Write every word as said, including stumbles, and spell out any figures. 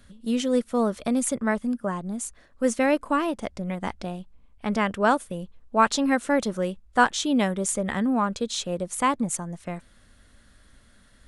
usually full of innocent mirth and gladness, was very quiet at dinner that day, and Aunt Wealthy, watching her furtively, thought she noticed an unwonted shade of sadness on the fair